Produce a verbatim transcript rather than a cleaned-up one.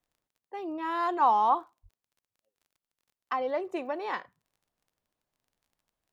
แต่งงานเหรอ อันนี้เรื่องจริงปะเนี่ย